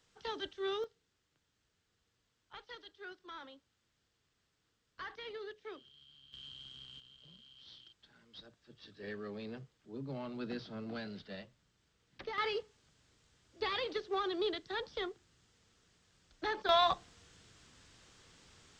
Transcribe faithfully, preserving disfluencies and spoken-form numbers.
I'll tell the truth. I'll tell the truth, Mommy. I'll tell you the truth. Time's up for today, Rowena. We'll go on with this on Wednesday. Daddy, Daddy just wanted me to touch him. That's all.